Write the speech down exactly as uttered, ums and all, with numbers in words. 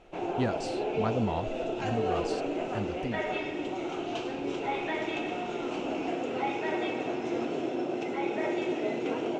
Yes, why the moth, and the rust, and the thief?